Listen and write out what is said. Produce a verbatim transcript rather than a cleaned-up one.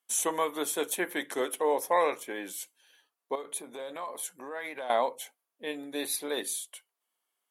some of the certificate authorities, but they're not grayed out in this list.